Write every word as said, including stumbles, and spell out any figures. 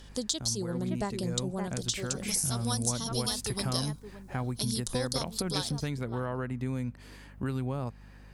The gypsy um, woman beckoned to, to one of the children. Someone's um, what, having what's at the to window, come, how we can get there, but also just some things that we're already doing really well.